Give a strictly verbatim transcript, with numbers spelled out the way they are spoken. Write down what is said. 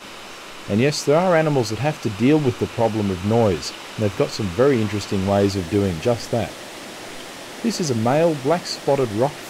And yes, there are animals that have to deal with the problem of noise, and they've got some very interesting ways of doing just that. This is a male black-spotted rock